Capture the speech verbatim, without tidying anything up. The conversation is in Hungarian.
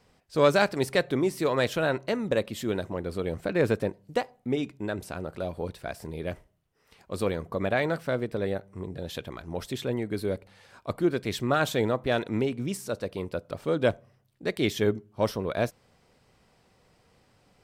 Szóval az Artemis kettő misszió, amely során emberek is ülnek majd az Orion fedélzetén, de még nem szállnak le a hold felszínére. Az Orion kameráinak felvételei minden esetre már most is lenyűgözőek. A küldetés második napján még visszatekintett a Földre, de később hasonló ezt